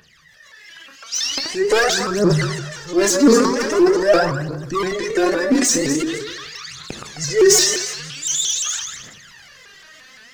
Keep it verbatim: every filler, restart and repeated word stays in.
Возьму программу перепитана миксерей. Здесь